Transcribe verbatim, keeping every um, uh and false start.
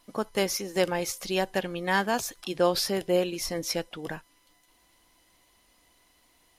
cinco tesis de maestría terminadas y doce de licenciatura.